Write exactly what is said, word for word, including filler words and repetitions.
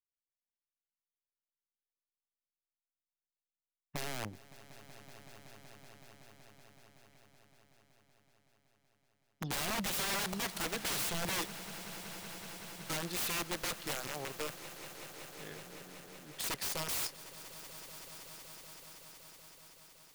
Hmm. Yani güzel olabilir tabii de şimdi bence şeye bir bak yani orada e, yüksek lisans